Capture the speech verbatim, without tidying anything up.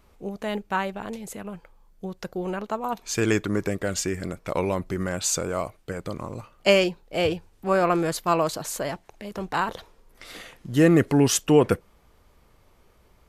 uuteen päivään, niin siellä on uutta kuunneltavaa. Se ei liity mitenkään siihen, että ollaan pimeässä ja peiton alla. Ei, ei. Voi olla myös valosassa ja peiton päällä. Jenni Plus tuote